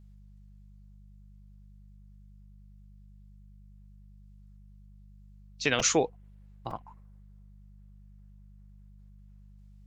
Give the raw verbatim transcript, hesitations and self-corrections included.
技能树啊，